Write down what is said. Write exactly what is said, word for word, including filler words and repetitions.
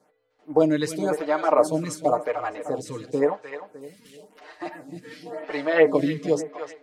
Bueno, el estudio se llama Razones para permanecer soltero. Primera de Corintios